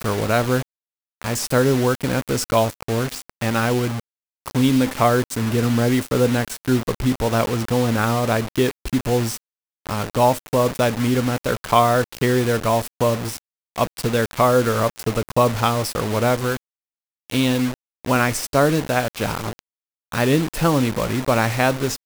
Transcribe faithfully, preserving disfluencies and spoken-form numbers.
or whatever, I started working at this golf course, and I would clean the carts and get them ready for the next group of people that was going out. I'd get people's uh, golf clubs. I'd meet them at their car, carry their golf clubs up to their cart or up to the clubhouse or whatever. And when I started that job, I didn't tell anybody, but I had this